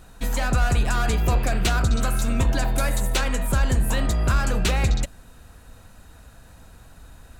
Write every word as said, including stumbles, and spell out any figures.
Aber die A D V kann warten, was für Midlife Crisis, deine Zeilen sind alle wack.